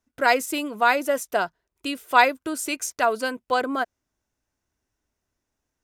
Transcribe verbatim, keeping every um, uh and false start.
pricing wise आसता ती five two six thousand per month